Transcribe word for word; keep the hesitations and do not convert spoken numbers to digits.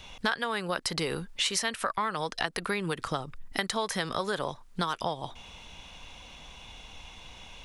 Not knowing what to do, she sent for Arnold at the Greenwood Club and told him a little, not all.